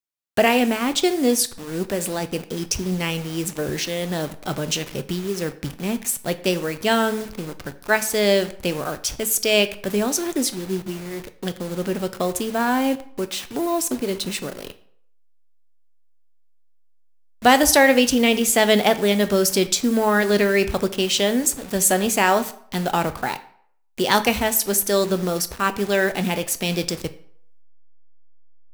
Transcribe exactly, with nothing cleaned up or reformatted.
But I imagine this group as like an eighteen nineties version of a bunch of hippies or beatniks. Like they were young, they were progressive, they were artistic, but they also had this really weird, like a little bit of a culty vibe, which we'll also get into shortly. By the start of eighteen ninety-seven, Atlanta boasted two more literary publications, The Sunny South and The Autocrat. The Alcahest was still the most popular and had expanded to